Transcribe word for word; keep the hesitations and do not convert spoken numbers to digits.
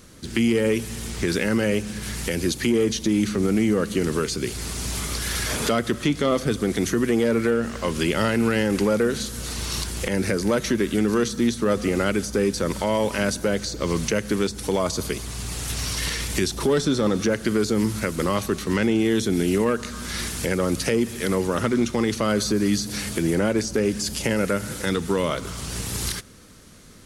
His B A, his M A, and his P H D from the New York University. Doctor Peikoff has been contributing editor of the Ayn Rand Letters and has lectured at universities throughout the United States on all aspects of objectivist philosophy. His courses on objectivism have been offered for many years in New York and on tape in over one hundred twenty-five cities in the United States, Canada, and abroad.